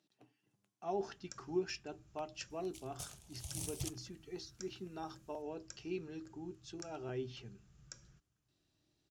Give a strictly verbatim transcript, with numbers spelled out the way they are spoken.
Auch die Kurstadt Bad Schwalbach ist über den südöstlichen Nachbarort Kemel gut zu erreichen.